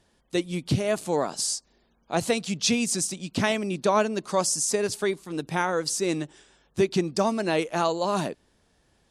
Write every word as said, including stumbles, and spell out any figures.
that you care for us. I thank you, Jesus, that you came and you died on the cross to set us free from the power of sin that can dominate our life.